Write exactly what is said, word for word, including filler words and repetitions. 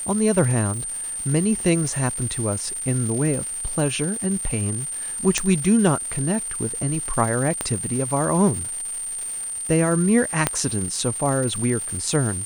On the other hand, many things happen to us in the way of pleasure and pain which we do not connect with any prior activity of our own. They are mere accidents so far as we are concerned,